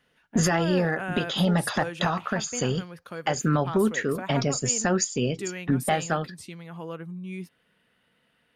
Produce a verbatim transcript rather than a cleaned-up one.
Zaire became a kleptocracy as Mobutu and his associates embezzled. Consuming a whole lot of new